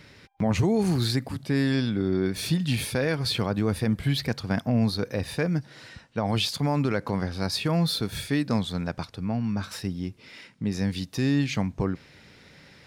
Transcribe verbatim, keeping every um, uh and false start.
Bonjour, vous écoutez le Fil du Fer sur Radio F M plus quatre-vingt-onze F M. L'enregistrement de la conversation se fait dans un appartement marseillais. Mes invités, Jean-Paul